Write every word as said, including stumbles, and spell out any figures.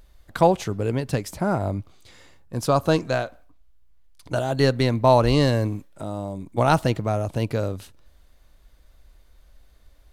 culture, but I mean, it takes time. And so I think that that idea of being bought in, um, when I think about it, I think of